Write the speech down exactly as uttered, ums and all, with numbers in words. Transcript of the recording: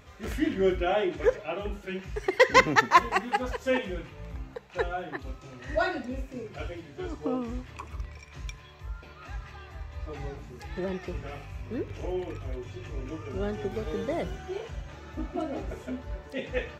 You feel you're dying, but I don't think. You just say you're dying. But, uh, what did you feel? I think you just want to. You want to? Hmm? Oh, I was just you want to go to bed?